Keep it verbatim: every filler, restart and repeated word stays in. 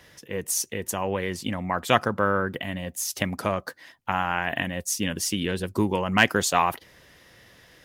It's it's always, you know, Mark Zuckerberg and it's Tim Cook uh, and it's, you know, the C E Os of Google and Microsoft.